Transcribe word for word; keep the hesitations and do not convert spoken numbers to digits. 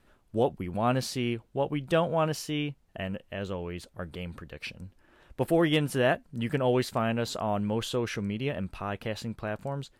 what we want to see, what we don't want to see, and as always, our game prediction. Before we get into that, you can always find us on most social media and podcasting platforms